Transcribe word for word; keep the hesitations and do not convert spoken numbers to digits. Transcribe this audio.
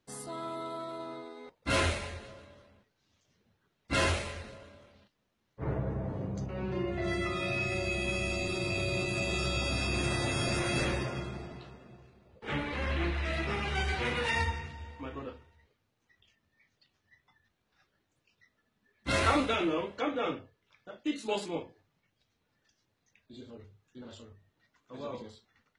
Calm down now, calm down. Eat small, small. Is your father? You never sorry. How's your business?